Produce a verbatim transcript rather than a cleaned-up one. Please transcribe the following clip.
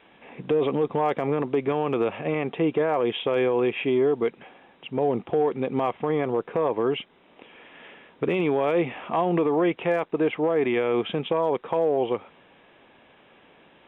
It doesn't look like I'm going to be going to the Antique Alley sale this year, but it's more important that my friend recovers. But anyway, on to the recap of this radio. Since all the coils are